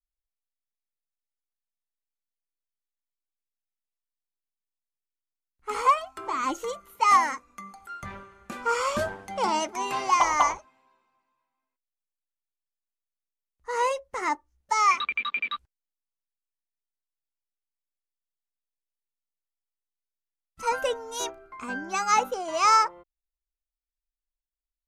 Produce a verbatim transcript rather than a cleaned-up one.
아, 맛있어. 아, 배불러. 아이, 바빠. 선생님, 안녕하세요.